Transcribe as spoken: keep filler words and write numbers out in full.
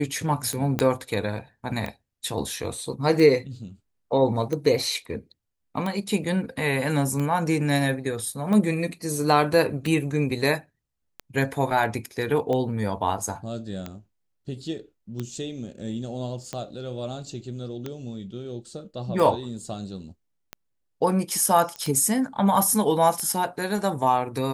Üç maksimum dört kere hani çalışıyorsun. Hı Hadi hı. olmadı beş gün. Ama iki gün e, en azından dinlenebiliyorsun. Ama günlük dizilerde bir gün bile repo verdikleri olmuyor bazen. Hadi ya. Peki bu şey mi? E, yine on altı saatlere varan çekimler oluyor muydu yoksa daha böyle Yok. insancıl mı? on iki saat kesin ama aslında on altı saatlere de vardı.